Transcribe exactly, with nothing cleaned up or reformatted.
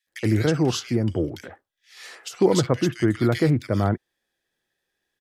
eli resurssien puute. Suomessa pystyi kyllä kehittämään